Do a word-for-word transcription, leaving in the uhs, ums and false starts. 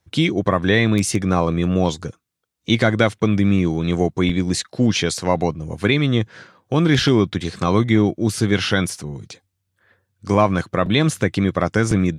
управляемый сигналами мозга. И когда в пандемию у него появилась куча свободного времени, он решил эту технологию усовершенствовать. Главных проблем с такими протезами